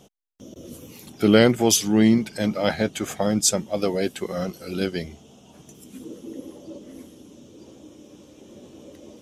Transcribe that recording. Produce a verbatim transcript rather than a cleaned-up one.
The land was ruined and I had to find some other way to earn a living.